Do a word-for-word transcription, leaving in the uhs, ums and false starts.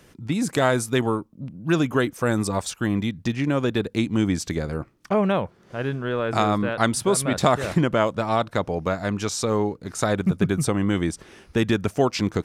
These guys, they were really great friends off screen. Did, did you know they did eight movies together? Oh, no. I didn't realize um, that I'm supposed that to be much, talking yeah. about The Odd Couple, but I'm just so excited that they did so many movies. They did The Fortune Cookie.